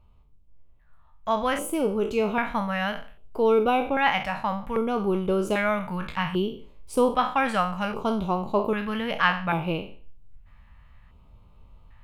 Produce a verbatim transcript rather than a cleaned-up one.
অৱশ্যে উভতি অহাৰ সময়ত ক'ৰবাৰ পৰা এটা সম্পূৰ্ণ বুলড'জাৰৰ গোট আহি চৌপাশৰ জংঘলখন ধ্বংস কৰিবলৈ আগবাঢ়ে।